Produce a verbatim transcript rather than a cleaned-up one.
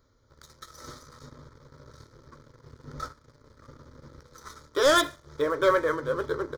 Damn it! Damn it, damn it, damn it, damn it, damn it.